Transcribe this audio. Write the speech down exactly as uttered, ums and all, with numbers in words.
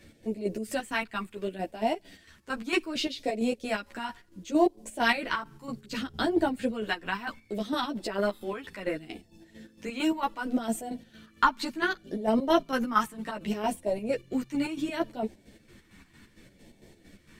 उनके लिए दूसरा साइड कंफर्टेबल रहता है। तब ये कोशिश करिए कि आपका जो साइड आपको जहाँ अनकंफर्टेबल लग रहा है वहाँ आप ज़्यादा होल्ड करे रहें। तो ये हुआ पद्मासन। आप जितना लंबा पद्मासन का अभ्यास करेंगे उतने ही आप कम